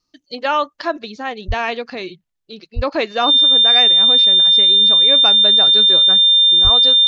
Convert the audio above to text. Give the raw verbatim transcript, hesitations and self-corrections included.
你知道看比赛，你大概就可以，你你都可以知道他们大概等一下会选哪些英雄，因为版本角就只有那几，然后就